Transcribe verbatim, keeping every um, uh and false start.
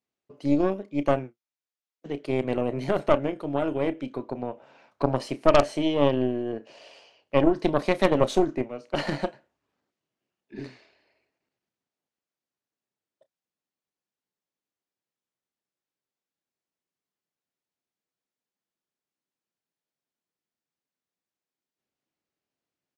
Contigo y también de que me lo vendieron también como algo épico, como, como si fuera así el, el último jefe de los últimos.